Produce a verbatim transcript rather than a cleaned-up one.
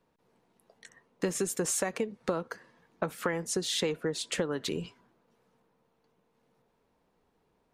This is the second book of Francis Schaeffer's trilogy.